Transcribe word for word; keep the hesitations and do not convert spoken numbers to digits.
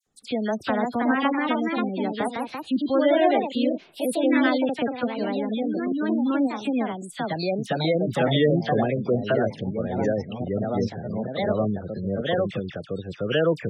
para tomar acciones inmediatas y poder revertir ese mal efecto que vayan viendo, porque no es generalizado. También, también, también tomar en cuenta las temporalidades que ya empiezan, ¿no? Ya vamos a tener el catorce de febrero, que